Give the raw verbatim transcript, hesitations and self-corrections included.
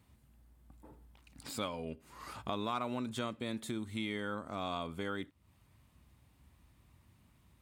So a lot I want to jump into here. Uh, very